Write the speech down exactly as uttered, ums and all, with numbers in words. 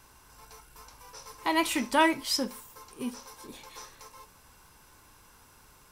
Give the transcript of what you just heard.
An extra dose of... It,